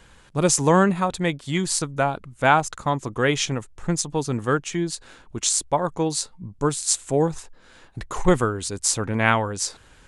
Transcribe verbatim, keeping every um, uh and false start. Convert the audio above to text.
Let us learn how to make use of that vast conflagration of principles and virtues which sparkles, bursts forth, and quivers at certain hours.